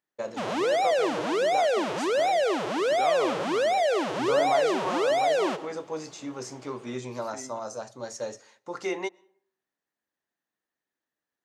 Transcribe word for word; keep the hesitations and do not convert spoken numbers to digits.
Da hora. Então é mais uma, mais uma coisa positiva assim, que eu vejo em relação Sim. às artes marciais. Porque nem